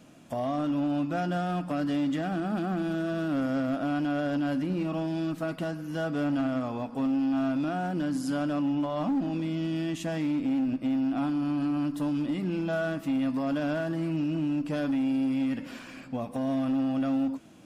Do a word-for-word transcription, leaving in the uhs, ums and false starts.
قالوا بلى قد جاءنا نذير فكذبنا وقلنا ما نزل الله من شيء إن أنتم إلا في ضلال كبير وقالوا لو